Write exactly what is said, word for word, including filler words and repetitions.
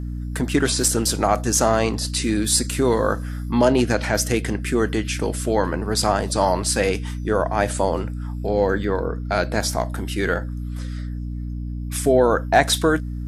Computer systems are not designed to secure money that has taken pure digital form and resides on, say, your iPhone or your uh, desktop computer. For experts,